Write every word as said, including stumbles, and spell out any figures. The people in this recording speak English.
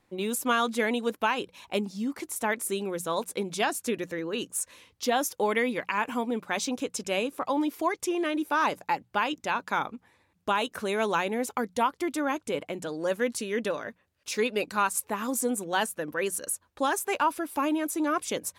New Smile Journey with Byte, and you could start seeing results in just two to three weeks. Just order your at-home impression kit today for only fourteen ninety-five at byte dot com. Byte Clear aligners are doctor-directed and delivered to your door. Treatment costs thousands less than braces. Plus, they offer financing options,